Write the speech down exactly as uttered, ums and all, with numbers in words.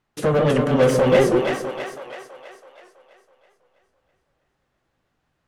questão da manipulação mesmo?